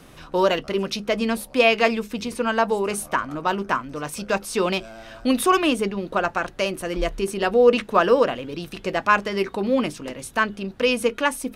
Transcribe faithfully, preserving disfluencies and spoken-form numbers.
Ora il primo cittadino spiega, gli uffici sono al lavoro e stanno valutando la situazione. Un solo mese dunque alla partenza degli attesi lavori, qualora le verifiche da parte del Comune sulle restanti imprese classificate